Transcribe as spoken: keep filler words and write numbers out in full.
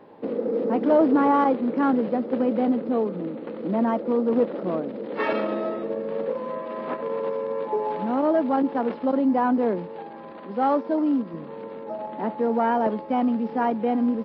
I closed my eyes and counted just the way Ben had told me, and then I pulled the whipcord. And all at once I was floating down to earth. It was all so easy. After a while, I was standing beside Ben, and he was